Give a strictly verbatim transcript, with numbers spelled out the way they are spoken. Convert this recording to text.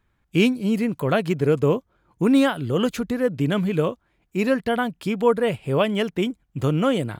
ᱤᱧ ᱤᱧᱨᱮᱱ ᱠᱚᱲᱟ ᱜᱤᱫᱽᱨᱟᱹ ᱫᱚ ᱩᱱᱤᱭᱟᱜ ᱞᱚᱞᱚ ᱪᱷᱩᱴᱤ ᱨᱮ ᱫᱤᱱᱟᱹᱢ ᱦᱤᱞᱳᱜ ᱤᱨᱟᱹᱞ ᱴᱟᱲᱟᱝ ᱠᱤᱵᱳᱨᱰ ᱨᱮ ᱦᱮᱣᱟ ᱧᱮᱞᱛᱮᱧ ᱫᱷᱚᱱᱱᱚ ᱮᱱᱟ ᱾